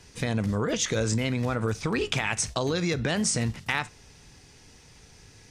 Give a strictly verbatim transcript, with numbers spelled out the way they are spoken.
Fan of Marichka is naming one of her three cats Olivia Benson after